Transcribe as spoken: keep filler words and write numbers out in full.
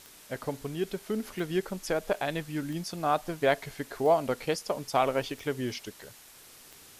Er komponierte fünf Klavierkonzerte, eine Violinsonate, Werke für Chor und Orchester und zahlreiche Klavierstücke.